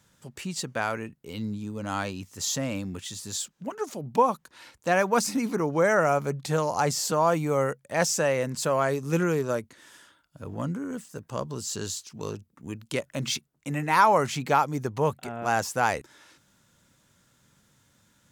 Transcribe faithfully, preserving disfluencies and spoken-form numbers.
Well, Pete's About It and You and I Eat the Same, which is this wonderful book that I wasn't even aware of until I saw your essay. And so I literally like, I wonder if the publicist would, would get, and she, in an hour she got me the book uh, last night.